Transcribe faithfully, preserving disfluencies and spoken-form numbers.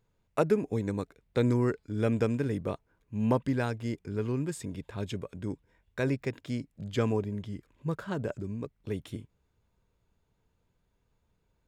ꯑꯗꯨꯝ ꯑꯣꯏꯅꯃꯛ, ꯇꯅꯨꯔ ꯂꯝꯗꯝꯗ ꯂꯩꯕ ꯃꯞꯄꯤꯂꯥꯒꯤ ꯂꯂꯣꯟꯕꯁꯤꯡꯒꯤ ꯊꯥꯖꯕ ꯑꯗꯨ ꯀꯂꯤꯀꯠꯀꯤ ꯖꯥꯃꯣꯔꯤꯟꯒꯤ ꯃꯈꯥꯗ ꯑꯗꯨꯝꯃꯛ ꯂꯩꯈꯤ꯫